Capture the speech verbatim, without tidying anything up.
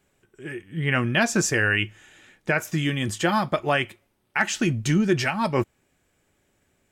you know, necessary. That's the union's job. But like, actually do the job of